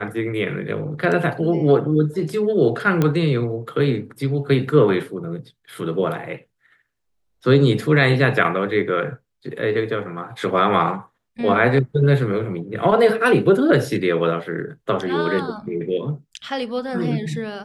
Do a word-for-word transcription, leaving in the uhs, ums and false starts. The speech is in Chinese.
经典的，我看的太我我我几几乎我看过电影，我可以几乎可以个位数能数得过来。所以你突然一下讲到这个，这哎，这个叫什么《指环王》，我还嗯，就真的是没有什么印象。哦，那个《哈利波特》系列我倒是倒是有认真啊，听过。哈利波特那也嗯，是